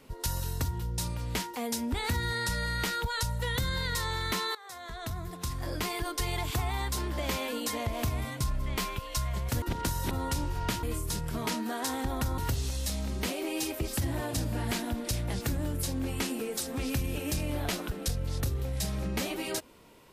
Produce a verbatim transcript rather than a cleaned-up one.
And now I found a little bit of heaven, baby. A place to call my own. Maybe if you turn around and prove to me it's real.